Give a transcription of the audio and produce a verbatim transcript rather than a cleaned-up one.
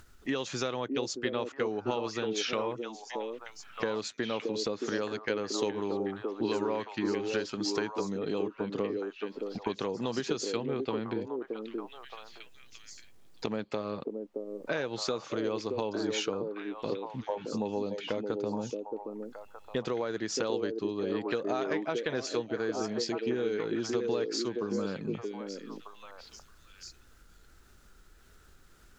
E eles fizeram aquele spin-off que é o Hobbs and Shaw, que era o spin-off do Velocidade Furiosa, que era sobre o, o The Rock e o Jason Statham e ele controla o controle. Não viste esse filme? Eu também vi. Também está. É, Velocidade Furiosa, Hobbs e Shaw. Uma valente caca também. Entra o Idris Elba e tudo aí. Que, ah, é, acho que é nesse filme que dizem isso aqui. Is the Black Superman.